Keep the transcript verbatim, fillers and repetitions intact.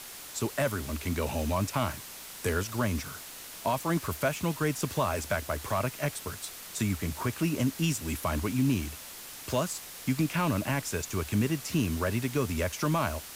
so everyone can go home on time. There's Grainger, offering professional-grade supplies backed by product experts so you can quickly and easily find what you need. Plus, you can count on access to a committed team ready to go the extra mile